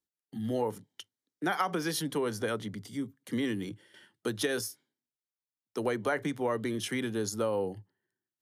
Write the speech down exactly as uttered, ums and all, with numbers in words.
more of, not opposition towards the L G B T Q community, but just the way Black people are being treated as though